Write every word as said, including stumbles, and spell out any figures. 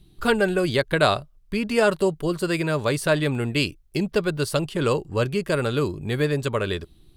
భూఖండంలో ఎక్కడా పిటిఆర్తో పోల్చదగిన వైశాల్యం నుండి ఇంత పెద్ద సంఖ్యలో వర్గీకరణలు నివేదించబడలేదు.